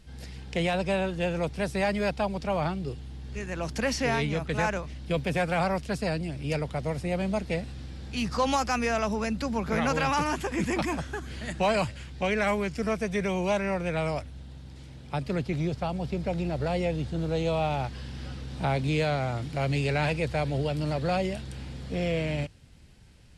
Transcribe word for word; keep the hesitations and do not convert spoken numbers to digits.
que ya desde, desde los trece años ya estábamos trabajando. Desde los trece sí, años, yo empecé, claro. Yo empecé a trabajar a los trece años y a los catorce ya me embarqué. ¿Y cómo ha cambiado la juventud? Porque la hoy no trabajan hasta que tengan... hoy, hoy la juventud no te tiene que jugar en el ordenador. Antes los chiquillos estábamos siempre aquí en la playa, diciéndole yo a, a aquí a, a Miguel Ángel que estábamos jugando en la playa. Eh,